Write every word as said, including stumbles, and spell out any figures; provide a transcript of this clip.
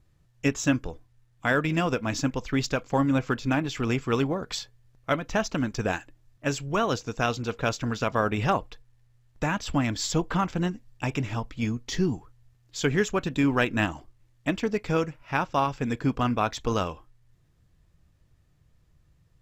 It's simple. I already know that my simple three-step formula for tinnitus relief really works. I'm a testament to that, as well as the thousands of customers I've already helped. That's why I'm so confident I can help you too. So here's what to do right now. Enter the code half off in the coupon box below.